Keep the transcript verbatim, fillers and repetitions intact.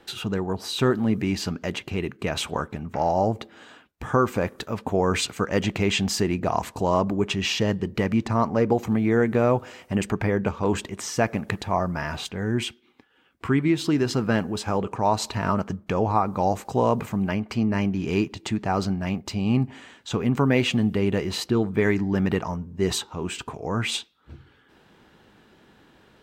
So there will certainly be some educated guesswork involved. Perfect, of course, for Education City Golf Club, which has shed the debutante label from a year ago and is prepared to host its second Qatar Masters. Previously, this event was held across town at the Doha Golf Club from nineteen ninety-eight to two thousand nineteen, so information and data is still very limited on this host course.